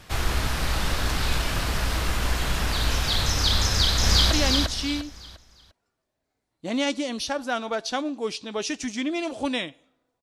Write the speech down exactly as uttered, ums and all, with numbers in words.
یعنی چی؟ یعنی اگه امشب زن و بچه‌مون گشنه باشه چجوری میریم خونه؟